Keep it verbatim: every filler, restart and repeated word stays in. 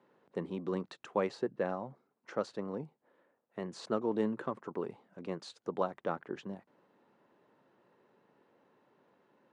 Then he blinked twice at Dal, trustingly, and snuggled in comfortably against the Black Doctor's neck.